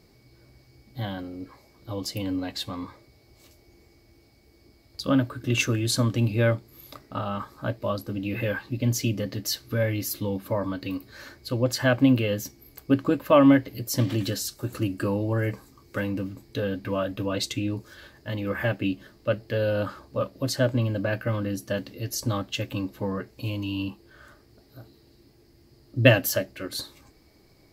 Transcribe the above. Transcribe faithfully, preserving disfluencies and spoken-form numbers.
and I will see you in the next one. So I want to quickly show you something here. uh, I paused the video here. You can see that it's very slow formatting. So what's happening is, with quick format, it simply just quickly go over it, bring the, the device to you, and you're happy. But uh, what, what's happening in the background is that it's not checking for any bad sectors.